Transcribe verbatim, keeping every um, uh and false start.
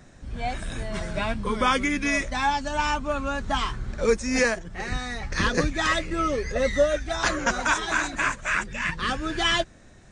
Yes, sir. Obagidi. Darasara promoter. O ti yẹ. Abuja dùn, Èkó jọ̀lù, Abuja.